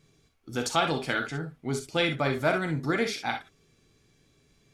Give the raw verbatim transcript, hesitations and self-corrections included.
The title character was played by veteran British actor